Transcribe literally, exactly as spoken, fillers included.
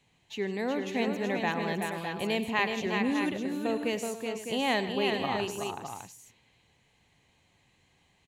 your neurotransmitter balance and impacts your mood, focus, and weight loss.